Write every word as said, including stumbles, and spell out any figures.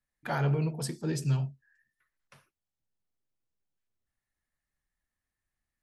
Caramba, eu não consigo fazer isso não.